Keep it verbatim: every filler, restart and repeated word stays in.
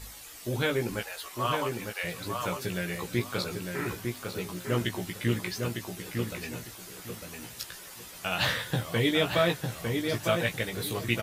puhelin menee sun puhelin menee ja sit sä oot silleen niinku pikkasen silleen pikkasen jompikumpi kylkistä jompikumpi kylkistä tota niin peiliä päin peiliä päin sit sä oot ehkä niinku sulla